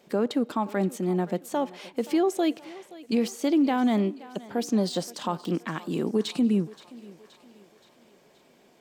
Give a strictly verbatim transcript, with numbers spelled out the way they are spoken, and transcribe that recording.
go to a conference in and of itself, it feels like you're sitting down and the person is just talking at you, which can be